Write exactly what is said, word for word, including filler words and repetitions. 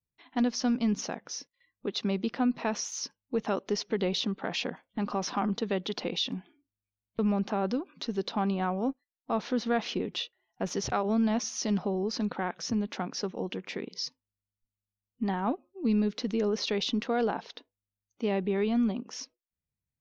and of some insects, which may become pests without this predation pressure and cause harm to vegetation. The montado, to the tawny owl, offers refuge, as this owl nests in holes and cracks in the trunks of older trees. Now we move to the illustration to our left, the Iberian lynx.